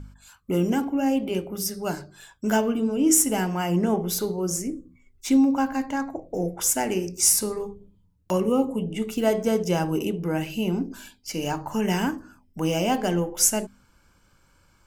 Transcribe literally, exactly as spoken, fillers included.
lwe lunaku lwa Eid ekuzibwa nga buli Muyisiraamu alina obusobozi kimukakatako okusala ekisolo olw'okujjukira jjajjaabwe Ibrahim kye yakola bwe yayagala okusala